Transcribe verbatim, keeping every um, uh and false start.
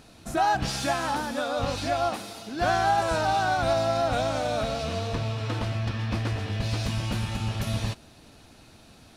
Sunshine of your love.